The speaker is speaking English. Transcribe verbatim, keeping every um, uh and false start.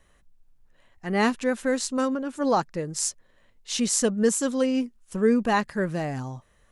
And after a first moment of reluctance, she submissively threw back her veil.